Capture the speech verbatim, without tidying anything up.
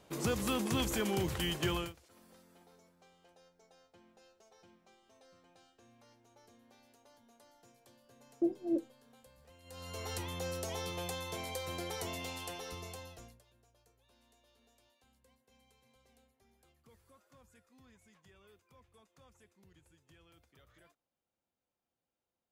Зып-зып-зып все мухи делают. Ко-ко-ко все курицы делают, ко-ко-ко все курицы делают, крёх-крёх.